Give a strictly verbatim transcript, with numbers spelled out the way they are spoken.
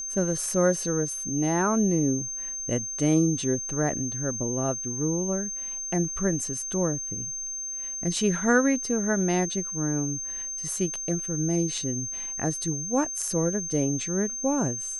So the sorceress now knew that danger threatened her beloved ruler and Princess Dorothy, and she hurried to her magic room to seek information as to what sort of danger it was.